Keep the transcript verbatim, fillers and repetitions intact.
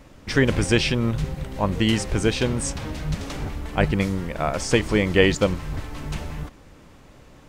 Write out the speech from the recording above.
Tree in a position on these positions, I can uh, safely engage them.